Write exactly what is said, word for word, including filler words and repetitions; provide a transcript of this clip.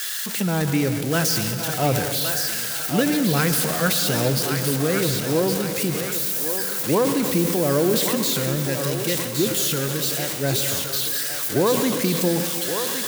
How can I be a blessing to others? Living life for ourselves is the way of worldly people. Worldly people are always concerned that they get good service at restaurants. Worldly people